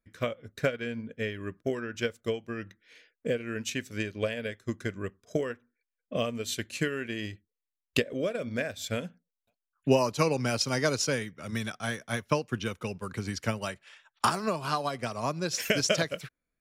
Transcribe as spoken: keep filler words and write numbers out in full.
cut, cut in a reporter, Jeff Goldberg, editor-in-chief of The Atlantic, who could report on the security. What a mess, huh? Well, a total mess. And I got to say, I mean, I, I felt for Jeff Goldberg because he's kind of like, I don't know how I got on this, this tech th-